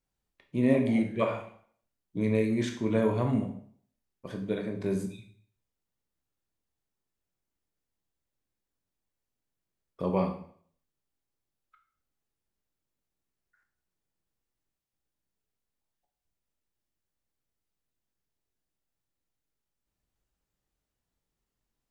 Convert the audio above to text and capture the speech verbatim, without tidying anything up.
يناجي البحر ويناجيش كلاه وهمه. واخد بالك انت ازاي؟ طبعا.